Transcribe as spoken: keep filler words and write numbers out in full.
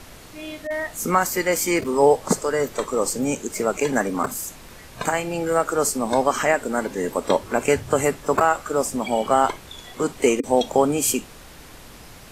スマッシュレシーブをストレートクロスに打ち分けになります。タイミングがクロスの方が速くなるということ。ラケットヘッドがクロスの方が打っている方向にしっ